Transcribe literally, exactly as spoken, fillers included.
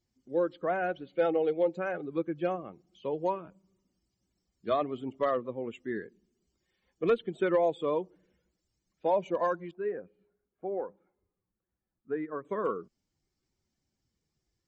The word scribes is found only one time in the book of John. So what? John was inspired of the Holy Spirit. But let's consider also, Foster argues this. Fourth, the, or third,